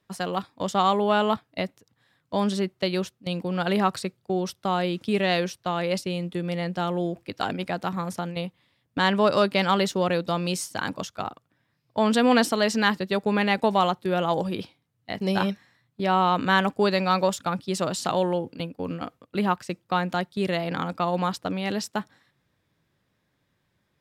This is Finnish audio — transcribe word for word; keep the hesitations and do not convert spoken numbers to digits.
osa-alueella, että on se sitten just niin kuin lihaksikkuus tai kireys tai esiintyminen tai luukki tai mikä tahansa, niin mä en voi oikein alisuoriutua missään, koska on se monessa lajissa nähty, että joku menee kovalla työllä ohi. Että, niin. Ja mä en ole kuitenkaan koskaan kisoissa ollut niin kuin lihaksikkain tai kirein ainakaan omasta mielestä.